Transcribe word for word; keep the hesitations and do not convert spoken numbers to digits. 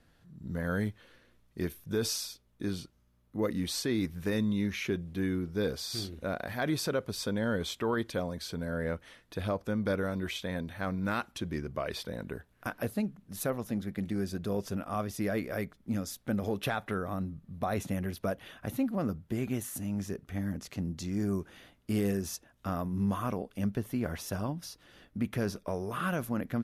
Mary, if this is what you see, then you should do this. Hmm. Uh, how do you set up a scenario, a storytelling scenario, to help them better understand how not to be the bystander? I think several things we can do as adults, and obviously I, I you know, spend a whole chapter on bystanders, but I think one of the biggest things that parents can do is um, model empathy ourselves, because a lot of when it comes